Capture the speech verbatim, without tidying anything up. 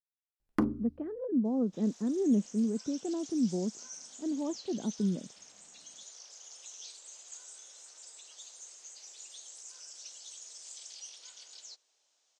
The cannonballs and ammunition were taken out in boats and hoisted up in nets.